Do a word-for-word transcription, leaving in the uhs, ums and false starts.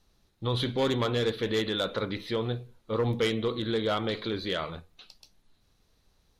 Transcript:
Non si può rimanere fedeli alla tradizione rompendo il legame ecclesiale.